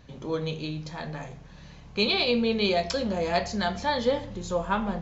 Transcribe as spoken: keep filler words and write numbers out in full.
intoni eyithandayo. Ngenye imini yacinga yathi namhlanje ndizohamba